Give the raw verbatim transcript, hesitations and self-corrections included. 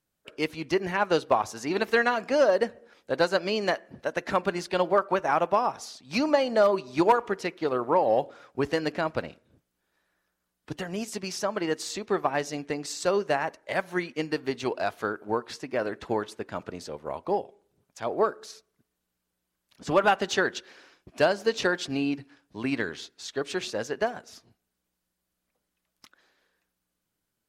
if you didn't have those bosses, even if they're not good, that doesn't mean that, that the company's going to work without a boss. You may know your particular role within the company, but there needs to be somebody that's supervising things so that every individual effort works together towards the company's overall goal. That's how it works. So what about the church? Does the church need leaders? Scripture says it does.